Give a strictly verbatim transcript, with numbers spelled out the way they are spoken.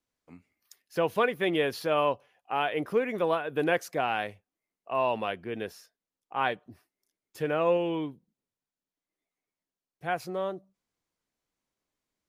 So funny thing is, so uh, including the the next guy, oh my goodness, I Tano passing on.